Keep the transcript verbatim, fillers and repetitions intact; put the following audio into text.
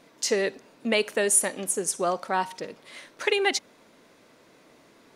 to make those sentences well-crafted. Pretty much